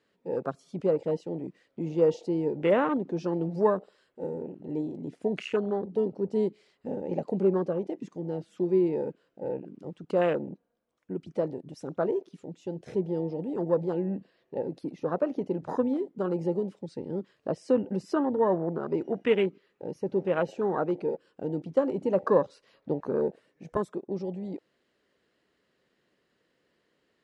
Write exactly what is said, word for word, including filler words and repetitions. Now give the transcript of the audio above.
euh, participé à la création du, du G H T Béarn, que j'en vois euh, les, les fonctionnements d'un côté euh, et la complémentarité, puisqu'on a sauvé, euh, euh, en tout cas, euh, l'hôpital de, de Saint-Palais, qui fonctionne très bien aujourd'hui. On voit bien, euh, qui, je le rappelle, qui était le premier dans l'Hexagone français. Hein. La seule, le seul endroit où on avait opéré euh, cette opération avec euh, un hôpital était la Corse. Donc, euh, je pense qu'aujourd'hui,